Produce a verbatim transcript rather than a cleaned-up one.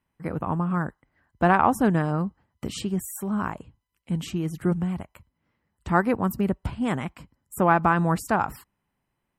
it with all my heart. But I also know that she is sly and she is dramatic. Target wants me to panic, so I buy more stuff.